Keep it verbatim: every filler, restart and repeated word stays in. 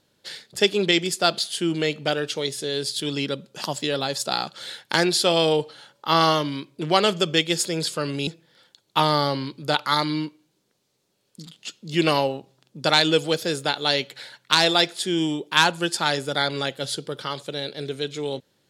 taking baby steps to make better choices, to lead a healthier lifestyle. And so um, one of the biggest things for me um, that I'm, you know, that I live with is that, like, I like to advertise that I'm, like, a super confident individual.